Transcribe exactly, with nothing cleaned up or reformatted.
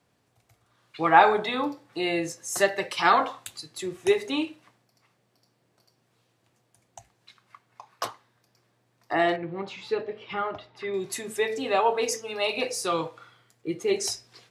What I would do is set the count to two fifty. And once you set the count to two fifty, that will basically make it so it takes